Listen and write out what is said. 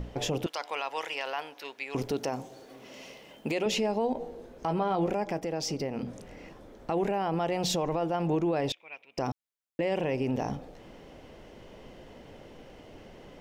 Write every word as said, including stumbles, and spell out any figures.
sortutako laborria lantu bihurtuta. Gerosiago, ama aurrak atera ziren. Aurra amaren sorbaldan burua eskoratuta. Leher eginda.